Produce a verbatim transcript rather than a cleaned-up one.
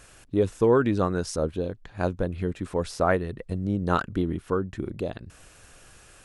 The authorities on this subject have been heretofore cited and need not be referred to again.